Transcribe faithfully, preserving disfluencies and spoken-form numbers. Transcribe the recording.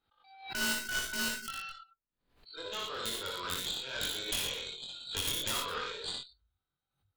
The number you have reached has been changed. The new number is